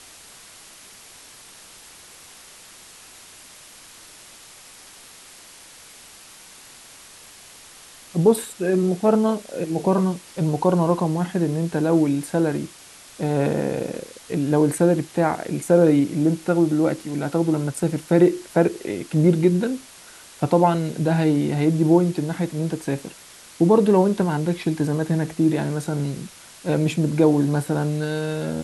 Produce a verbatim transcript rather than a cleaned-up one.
بص، المقارنة المقارنة المقارنة رقم واحد، ان انت لو السالري آه لو السالري بتاع السالري اللي انت تاخده دلوقتي واللي هتاخده لما تسافر فارق فرق كبير جدا، فطبعا ده هي هيدي بوينت من ناحية ان انت تسافر. وبرضه لو انت ما عندكش التزامات هنا كتير، يعني مثلا آه، مش متجوز مثلا، آه،